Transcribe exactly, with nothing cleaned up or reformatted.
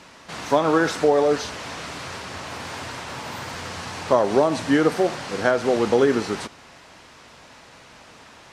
Front and rear spoilers. Car runs beautiful. It has what we believe is its